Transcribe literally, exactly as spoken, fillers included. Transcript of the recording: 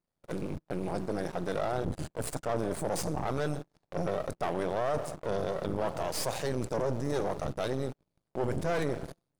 المقدمة لحد الآن، افتقاد لفرص العمل، التعويضات، الواقع الصحي المتردي، الواقع التعليمي، وبالتالي